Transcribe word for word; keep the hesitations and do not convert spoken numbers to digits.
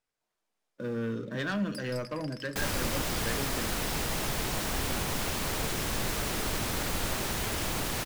آه، اي نعم، هي طبعا هتلاقي في اخر الموسم تقريبا